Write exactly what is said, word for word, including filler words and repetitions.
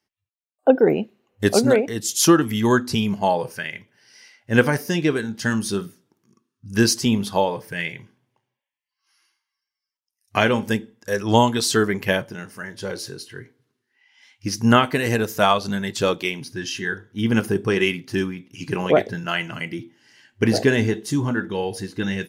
Agree. It's Agree. Not, it's sort of your team Hall of Fame. And if I think of it in terms of this team's Hall of Fame, I don't think at longest serving captain in franchise history. He's not going to hit one thousand N H L games this year. Even if they played eighty-two, he, he could only right. get to nine ninety. But he's right. going to hit two hundred goals. He's going to hit